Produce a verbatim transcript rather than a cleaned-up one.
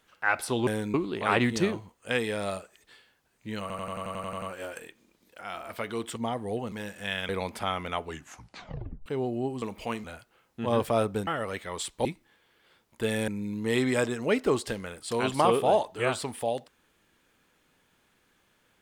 Absolutely. Like, I do too. Know, hey, uh, you know, uh, uh, if I go to my role and and wait on time and I wait for, okay, well, what was the point in that? Mm-hmm. Well, if I had been tired like I was supposed to, then maybe I didn't wait those ten minutes. So it was Absolutely. my fault. There yeah. was some fault.